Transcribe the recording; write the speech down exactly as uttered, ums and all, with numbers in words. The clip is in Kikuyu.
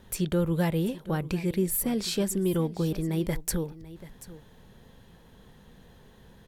tindo rugari wa digrii Celsius mirongo iri na ithatu.